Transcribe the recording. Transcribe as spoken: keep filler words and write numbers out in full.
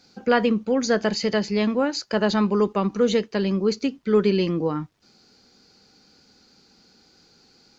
Pla d'Impuls de Terceres Llengües que desenvolupa un projecte lingüístic plurilingüe.